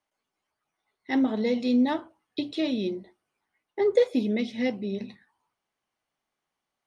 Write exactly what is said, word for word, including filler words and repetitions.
Ameɣlal inna i Kayin: Anda-t gma-k Habil?